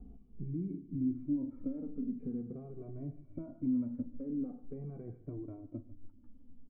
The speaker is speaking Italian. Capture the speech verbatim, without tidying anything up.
Lì gli fu offerto di celebrare la messa in una cappella appena restaurata.